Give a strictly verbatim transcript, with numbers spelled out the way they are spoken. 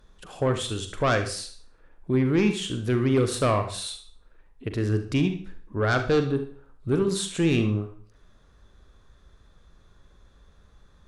horses twice, we reach the Rio Sós. It is a deep, rapid little stream